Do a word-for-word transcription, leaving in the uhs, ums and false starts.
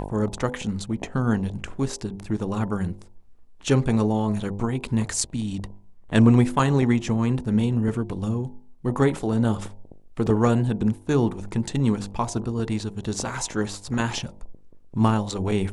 for obstructions, we turned and twisted through the labyrinth, jumping along at a breakneck speed, and when we finally rejoined the main river below, were grateful enough, for the run had been filled with continuous possibilities of a disastrous smash-up, miles away